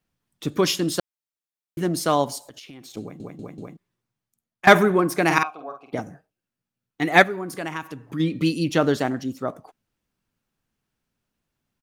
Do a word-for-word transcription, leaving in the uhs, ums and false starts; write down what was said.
to push themselves, give themselves a chance to win, win, win, win. Everyone's going to have to work together. And everyone's going to have to be each other's energy throughout the course.